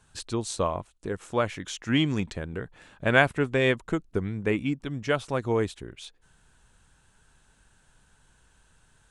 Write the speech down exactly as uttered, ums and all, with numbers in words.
still soft, their flesh extremely tender, and after they have cooked them, they eat them just like oysters.